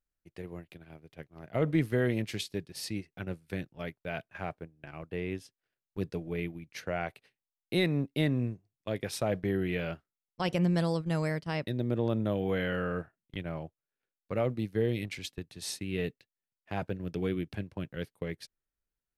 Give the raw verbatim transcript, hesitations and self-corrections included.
they weren't going to have the technology. I would be very interested to see an event like that happen nowadays with the way we track in, in like a Siberia, like in the middle of nowhere type, in the middle of nowhere, you know, but I would be very interested to see it happen with the way we pinpoint earthquakes.